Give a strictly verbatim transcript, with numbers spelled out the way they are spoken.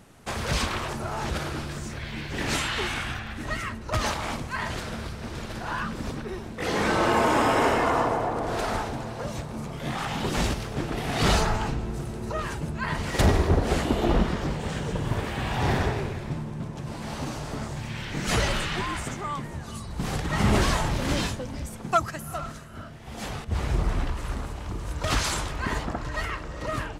Focus!